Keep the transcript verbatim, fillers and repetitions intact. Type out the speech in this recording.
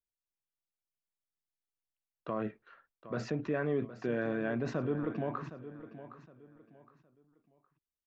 طيب. بس انت يعني بت يعني ده سبب لك موقف